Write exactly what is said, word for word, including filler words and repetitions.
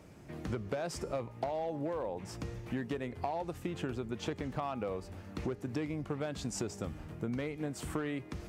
The best of all worlds. You're getting all the features of the chicken condos with the digging prevention system, the maintenance-free